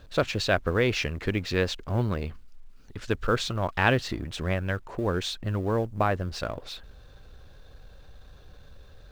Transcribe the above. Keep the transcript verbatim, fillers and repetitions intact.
Such a separation could exist only if the personal attitudes ran their course in a world by themselves.